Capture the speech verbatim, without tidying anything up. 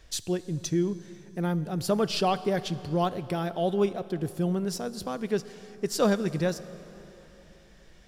split in two, and I'm I'm somewhat shocked they actually brought a guy all the way up there to film in this side of the spot because it's so heavily contested.